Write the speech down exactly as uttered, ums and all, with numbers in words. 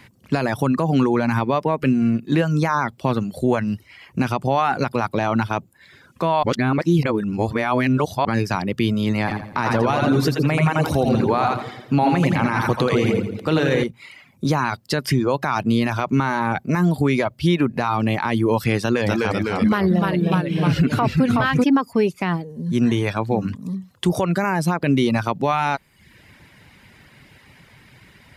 หลายๆคนก็คงรู้แล้วนะครับว่าก็เป็นเรื่องยากพอสมควรนะครับเพราะว่าหลักๆแล้วนะครับก็งานเมื่อกี้เราบอกไปเอาเงินลูกขอการศึกษาในปีนี้เนี่ยอาจจะว่ารู้สึกไม่มั่นคงหรือว่ามองไม่เห็นอนาคตตัวเองก็เลยอยากจะถือโอกาสนี้นะครับมานั่งคุยกับพี่ดุจดาวใน Are You Okay ซะเลยนะครับมันเลยขอบคุณมากที่มาคุยกันยินดีครับผมทุกคนก็น่าจะทราบกันดีนะครับว่า